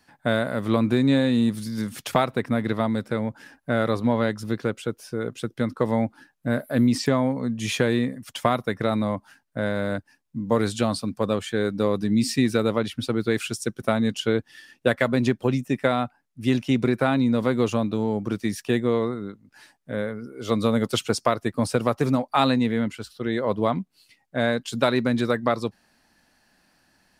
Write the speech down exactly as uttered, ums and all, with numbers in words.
w Londynie i w, w czwartek nagrywamy tę rozmowę jak zwykle przed, przed piątkową emisją. Dzisiaj w czwartek rano Boris Johnson podał się do dymisji i zadawaliśmy sobie tutaj wszyscy pytanie, czy jaka będzie polityka Wielkiej Brytanii, nowego rządu brytyjskiego, rządzonego też przez partię konserwatywną, ale nie wiemy przez który jej odłam. Czy dalej będzie tak bardzo